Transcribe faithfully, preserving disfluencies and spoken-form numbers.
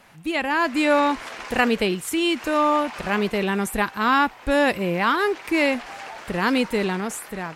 Via radio, tramite il sito, tramite la nostra app e anche tramite la nostra